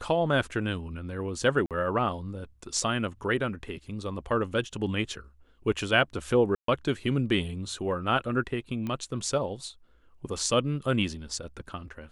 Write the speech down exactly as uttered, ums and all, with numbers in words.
calm afternoon, and there was everywhere around that sign of great undertakings on the part of vegetable nature, which is apt to fill reflective human beings who are not undertaking much themselves with a sudden uneasiness at the contrast.